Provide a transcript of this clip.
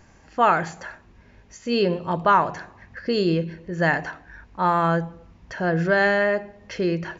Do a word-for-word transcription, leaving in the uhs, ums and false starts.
first thing about he that attracted